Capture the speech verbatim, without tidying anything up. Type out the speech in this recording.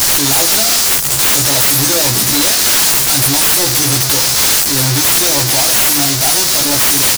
i l'altre aprofitant la figura del vitrillet, admet que el productor, i l'indústria del porc li val per la seva